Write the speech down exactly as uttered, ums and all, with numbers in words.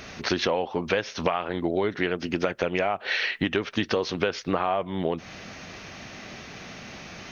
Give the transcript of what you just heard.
sich auch Westwaren geholt, während sie gesagt haben, ja, ihr dürft nicht aus dem Westen haben und